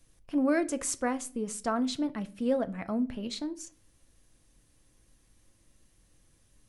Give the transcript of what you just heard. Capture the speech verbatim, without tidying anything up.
Can words express the astonishment I feel at my own patience?